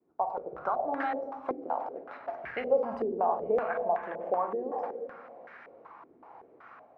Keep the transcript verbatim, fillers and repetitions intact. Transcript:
wat er op dat moment verteld werd. Dit was natuurlijk wel een heel erg makkelijk voorbeeld.